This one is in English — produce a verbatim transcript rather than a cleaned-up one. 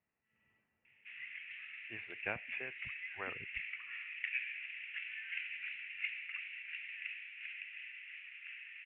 If the cap fits, wear it.